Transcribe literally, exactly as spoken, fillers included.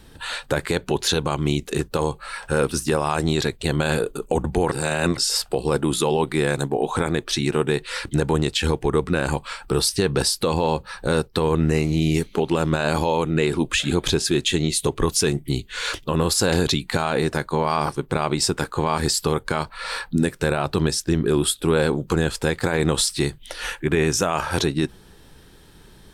tak je potřeba mít i to vzdělání, řekněme, odborné z pohledu zoologie nebo ochrany přírody nebo něčeho podobného. Prostě bez toho to není podle mého nejhlubšího přesvědčení stoprocentní. Ono se říká i taková, vypráví se taková historka, která to, myslím, ilustruje úplně v té krajnosti, kdy za ředit